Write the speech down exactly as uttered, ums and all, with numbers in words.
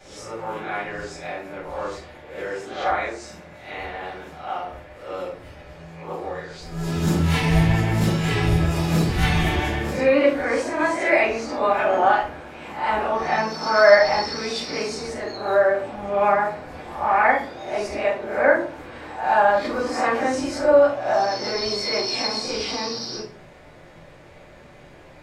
The forty-niners, and of course there's the Giants and uh, the, the Warriors. During the first semester, I used to walk a lot, and, and for and to reach places that were more hard, like to get blurred. Uh, to go to San Francisco, uh, there is a train station